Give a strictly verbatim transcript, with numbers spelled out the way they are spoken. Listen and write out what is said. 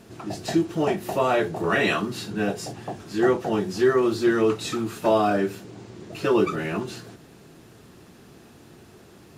is two point five grams, and that's zero point zero zero two five kilograms.